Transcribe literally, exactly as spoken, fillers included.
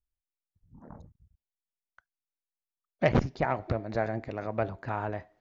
Eh sì, chiaro, per mangiare anche la roba locale.